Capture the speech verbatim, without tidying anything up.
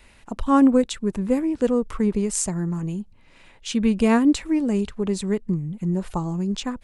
upon which, with very little previous ceremony, she began to relate what is written in the following chapter.